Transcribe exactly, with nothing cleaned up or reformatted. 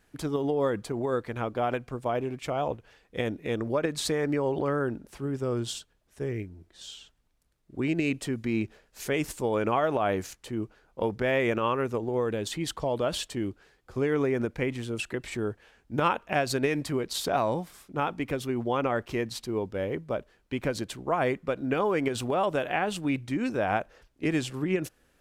to the Lord to work and how God had provided a child. And, and what did Samuel learn through those things? We need to be faithful in our life to obey and honor the Lord as he's called us to, clearly in the pages of Scripture, not as an end to itself, not because we want our kids to obey, but because it's right, but knowing as well that as we do that, it is reinforced